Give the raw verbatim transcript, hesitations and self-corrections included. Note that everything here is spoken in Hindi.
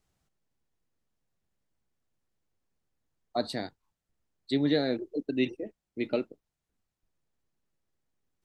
अच्छा। जी, मुझे विकल्प दीजिए। विकल्प।